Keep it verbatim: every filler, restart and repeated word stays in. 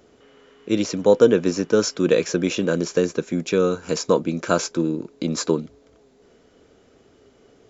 IT is important that visitors to the exhibition understand the future has not been cast to in stone